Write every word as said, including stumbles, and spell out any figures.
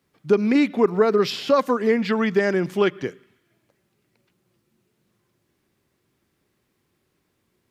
The meek would rather suffer injury than inflict it.